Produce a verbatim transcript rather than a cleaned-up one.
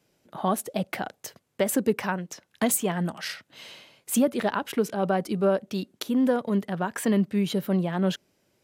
Horst Eckert, besser bekannt als Janosch. Sie hat ihre Abschlussarbeit über die Kinder- und Erwachsenenbücher von Janosch